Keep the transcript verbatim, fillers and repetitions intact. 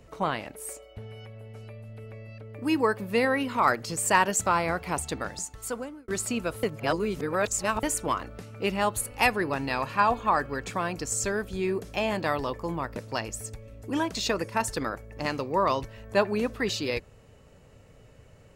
clients. We work very hard to satisfy our customers, so when we receive a this one, it helps everyone know how hard we're trying to serve you and our local marketplace. We like to show the customer and the world that we appreciate